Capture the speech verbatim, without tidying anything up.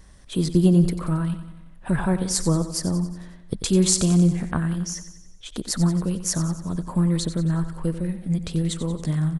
She is beginning to cry. Her heart is swelled so, the tears stand in her eyes. She gives one great sob while the corners of her mouth quiver and the tears roll down.